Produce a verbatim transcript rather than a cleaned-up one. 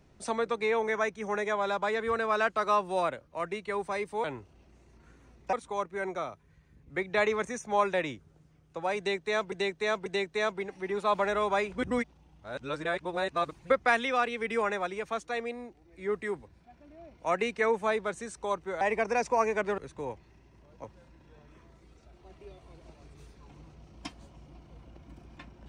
समझ तो गए होंगे भाई कि होने क्या वाला है भाई। अभी होने वाला है tug of war Audi Q five four और स्कॉर्पियन का, big daddy versus small daddy. तो भाई देखते हैं देखते हैं देखते हैं वीडियो साहब बने रहो भाई। पहली बार ये वीडियो आने वाली है, first time in YouTube. Audi Q five versus Scorpio. Add कर दे रहा इसको, आगे कर दे इसको।